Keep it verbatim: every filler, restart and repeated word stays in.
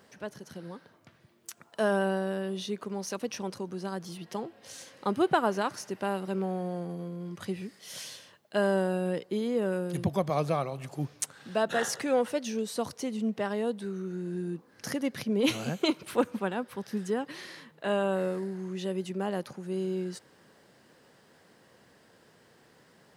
Je suis pas très très loin. Euh, j'ai commencé, en fait, je suis rentrée aux Beaux-Arts à dix-huit ans, un peu par hasard, c'était pas vraiment prévu. Euh, et, euh, et pourquoi par hasard alors du coup ? Bah parce que en fait, je sortais d'une période où, très déprimée, ouais. pour, voilà, pour tout dire, euh, où j'avais du mal à trouver